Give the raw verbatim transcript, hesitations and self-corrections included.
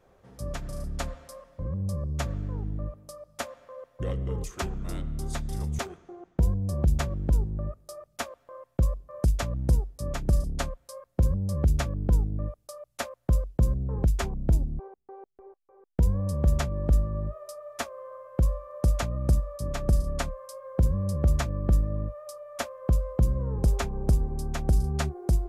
Got that trick, man. It's a kill trick.